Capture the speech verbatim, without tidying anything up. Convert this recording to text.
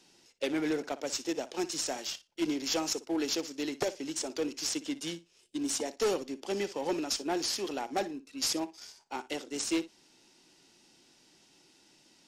et même leur capacité d'apprentissage. Une urgence pour le chef de l'État, Félix Antoine Tshisekedi, initiateur du premier forum national sur la malnutrition en R D C.